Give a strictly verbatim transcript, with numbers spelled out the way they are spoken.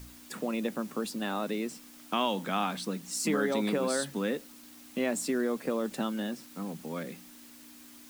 twenty different personalities. Oh gosh, like serial killer. Split. Yeah, serial killer Tumnus. Oh boy.